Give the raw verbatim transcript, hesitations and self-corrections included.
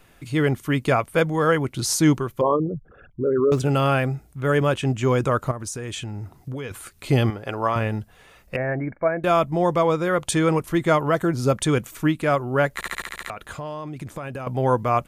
here in Freak Out February, which was super fun. Larry Rosen and I very much enjoyed our conversation with Kim and Ryan. And you can find out more about what they're up to and what Freak Out Records is up to at freak out rec dot com. You can find out more about